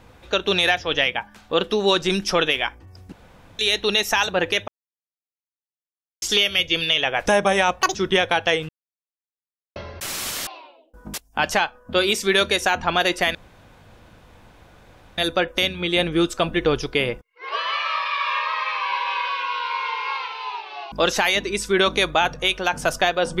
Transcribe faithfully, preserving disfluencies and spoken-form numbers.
कर तू निराश हो जाएगा और तू वो जिम छोड़ देगा। इसलिए तूने साल भर के इसलिए मैं जिम नहीं लगाता है भाई। आप छुट्टियां काटा इन। अच्छा, तो इस वीडियो के साथ हमारे चैनल पर टेन मिलियन व्यूज कंप्लीट हो चुके हैं और शायद इस वीडियो के बाद एक लाख सब्सक्राइबर्स भी